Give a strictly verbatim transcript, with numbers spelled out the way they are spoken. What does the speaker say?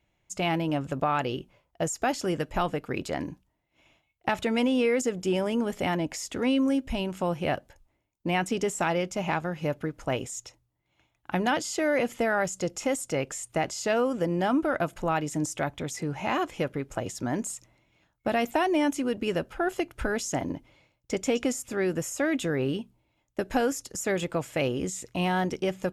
standing of the body, especially the pelvic region. After many years of dealing with an extremely painful hip, Nancy decided to have her hip replaced. I'm not sure if there are statistics that show the number of Pilates instructors who have hip replacements, but I thought Nancy would be the perfect person to take us through the surgery, the post-surgical phase, and if the